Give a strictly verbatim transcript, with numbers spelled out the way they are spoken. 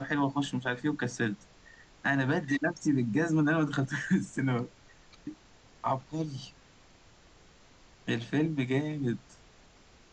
حلوه اخش مش عارف ايه وكسلت. انا بدي نفسي بالجزمه ان انا ما دخلتش السينما. عبقري. الفيلم جامد.